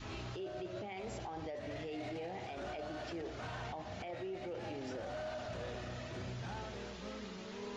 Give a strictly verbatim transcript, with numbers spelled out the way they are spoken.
It depends on the behavior and attitude of every road user.